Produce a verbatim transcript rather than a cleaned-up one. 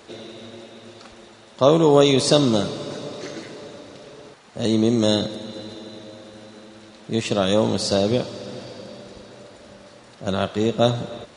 قوله ويسمى أي مما يشرع يوم السابع العقيقة